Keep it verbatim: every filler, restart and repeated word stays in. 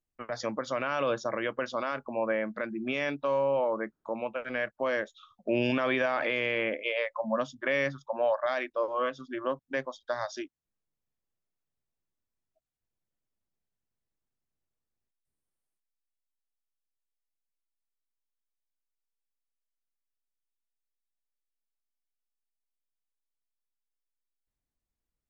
superación personal o desarrollo personal, como de emprendimiento, o de cómo tener pues una vida eh, eh, con buenos ingresos, cómo ahorrar y todos esos libros de cositas así.